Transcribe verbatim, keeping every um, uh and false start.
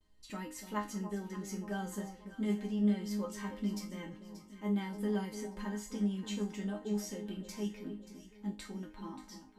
Strikes flatten buildings in Gaza. Nobody knows what's happening to them. And now the lives of Palestinian children are also being taken and torn apart.